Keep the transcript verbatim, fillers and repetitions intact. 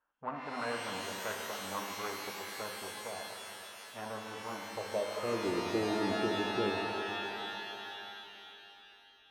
One can imagine the effect on young grades of the sexual self and on the dreams of that pleasure.